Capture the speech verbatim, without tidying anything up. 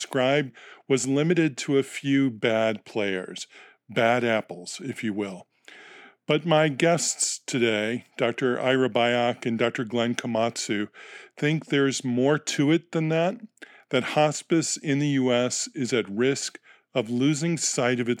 described was limited to a few bad players, bad apples, if you will. But my guests today, Doctor Ira Byock and Doctor Glenn Komatsu, think there's more to it than that, that hospice in the U S is at risk of losing sight of its